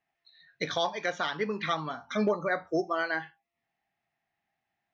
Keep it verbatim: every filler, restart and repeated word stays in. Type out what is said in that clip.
ไอ้ของเอกสารที่มึงทำอ่ะข้างบนเขาแอปพูฟมาแล้วนะ